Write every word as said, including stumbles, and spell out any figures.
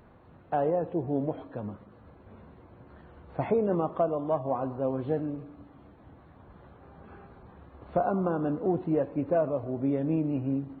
آياته محكمة. فحينما قال الله عز وجل: فأما من أوتي كتابه بيمينه